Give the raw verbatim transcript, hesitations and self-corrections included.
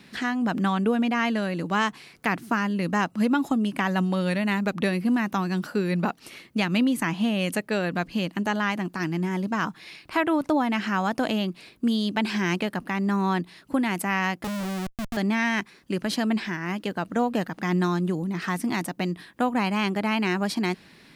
ข้างแบบนอนด้วยไม่ได้เลยหรือว่ากัดฟันหรือแบบเฮ้ยบางคนมีการละเมอด้วยนะแบบเดินขึ้นมาตอนกลางคืนแบบอย่างไม่มีสาเหตุจะเกิดแบบเหตุอันตรายต่างๆนานาหรือเปล่าถ้ารู้ตัวนะคะว่าตัวเองมีปัญหาเกี่ยวกับการนอนคุณอาจจะกำลังเผชิญหน้าหรือเผชิญปัญหาเกี่ยวกับโรคเกี่ยวกับการนอนอยู่นะคะซึ่งอาจจะเป็นโรคร้ายแรงก็ได้นะเพราะฉะนั้น